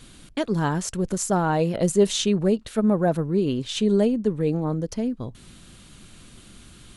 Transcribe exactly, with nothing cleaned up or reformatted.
At last, with a sigh, as if she waked from a reverie, she laid the ring on the table.